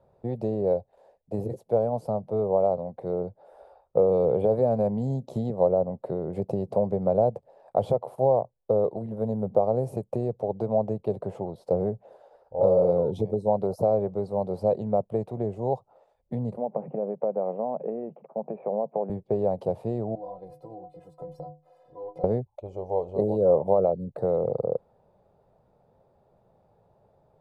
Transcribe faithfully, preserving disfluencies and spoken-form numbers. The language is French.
eu des, heu, des expériences un peu voilà donc heu heu, j'avais un ami qui voilà donc heu, j'étais tombé malade. À chaque fois, heu, où il venait me parler, c'était pour demander quelque chose, tu as vu? Ouais, Heu, OK. j'ai besoin de ça, j'ai besoin de ça. Il m'appelait tous les jours uniquement parce qu'il avait pas d'argent et qu'il comptait sur moi pour lui payer un café ou un resto ou quelque chose comme ça. Tu as vu? OK, je vois, je Et vois. heu, voilà donc heu